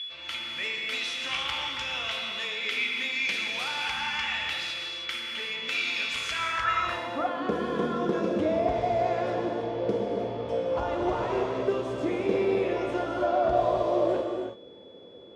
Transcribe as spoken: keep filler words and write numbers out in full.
Made me stronger, made me wise, made me a solid ground again. I wiped those tears alone.